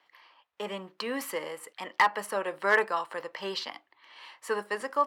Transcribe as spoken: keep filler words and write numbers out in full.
It induces an episode of vertigo for the patient. So the physical